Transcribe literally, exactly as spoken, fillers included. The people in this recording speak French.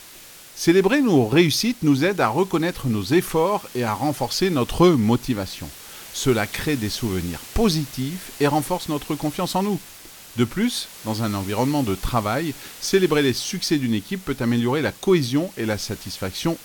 Célébrer nos réussites nous aide à reconnaître nos efforts et à renforcer notre motivation. Cela crée des souvenirs positifs et renforce notre confiance en nous. De plus, dans un environnement de travail, célébrer les succès d'une équipe peut améliorer la cohésion et la satisfaction